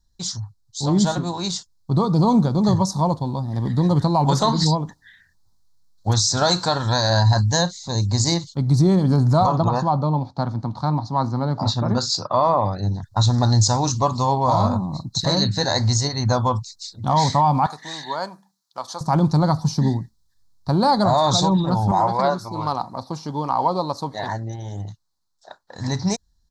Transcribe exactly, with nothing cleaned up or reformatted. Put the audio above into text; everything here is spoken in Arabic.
ايشو. مصطفى شلبي ويوسف. وايشو. ودو ده دونجا دونجا بيبص غلط والله، يعني دونجا بيطلع الباص برجله وتومس. غلط. والسترايكر آه، هداف الجزيري. الجزيري ده ده, ده برضه محسوب يعني. على الدوله محترف، انت متخيل محسوب على الزمالك عشان محترف. بس اه يعني عشان ما ننساهوش برضه هو اه انت شايل فاهم. الفرقة الجزيري ده برضه. اه طبعا معاك اتنين جوان، لو تشطت عليهم ثلاجه هتخش جول. ثلاجه لو اه تشطت عليهم من صبحي نفس من داخل وعواد نص و... الملعب هتخش جون، عواد ولا صبحي. يعني الاتنين.